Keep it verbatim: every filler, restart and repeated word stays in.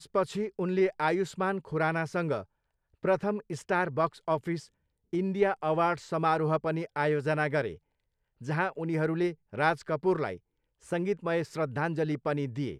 त्यसपछि उनले आयुष्मान खुरानासँग प्रथम star box office India award समारोह पनि आयोजना गरे, जहाँ उनीहरूले राज कपुरलाई सङ्गीतमय श्रद्धाञ्जली पनि दिए।